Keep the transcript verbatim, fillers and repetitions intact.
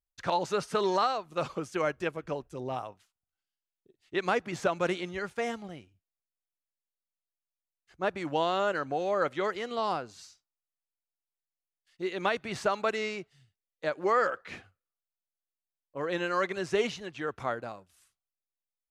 It calls us to love those who are difficult to love. It might be somebody in your family. It might be one or more of your in-laws. It might be somebody at work or in an organization that you're a part of.